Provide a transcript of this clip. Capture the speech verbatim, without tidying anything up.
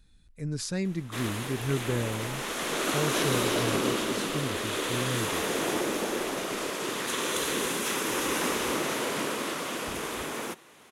in the same degree did her bearing fall short of that which distinguishes the lady.